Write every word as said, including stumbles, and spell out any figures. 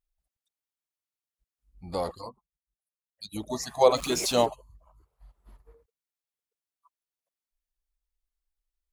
D'accord. Et du coup, c'est quoi la question?